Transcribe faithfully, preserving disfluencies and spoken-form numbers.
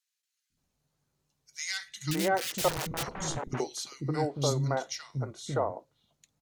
The act covers maps, but also maps and charts.